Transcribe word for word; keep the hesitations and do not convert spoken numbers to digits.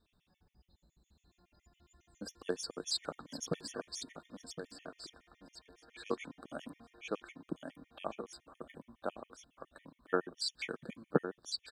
This place always struck me as always have struck me as always have struck me as children playing, children playing, dogs barking, dogs barking, birds chirping, birds